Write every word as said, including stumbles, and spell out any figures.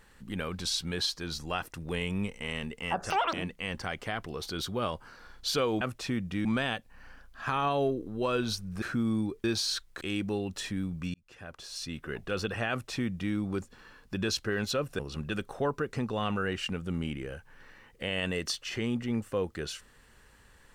you know, dismissed as left-wing and anti and anti-capitalist as well. So I have to do, Matt, how was the coup this able to be kept secret? Does it have to do with the disappearance of things? Did the corporate conglomeration of the media and its changing focus